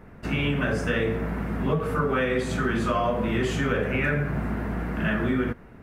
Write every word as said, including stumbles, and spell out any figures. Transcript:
Team as they look for ways to resolve the issue at hand, and we would